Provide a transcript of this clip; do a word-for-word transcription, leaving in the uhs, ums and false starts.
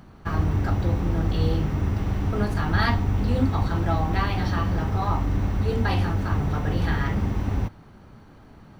กับตัวคุณนนท์เองคุณนนท์สามารถยื่นขอคำร้องได้นะคะแล้วก็ยื่นไปทางฝั่งฝ่ายบริหาร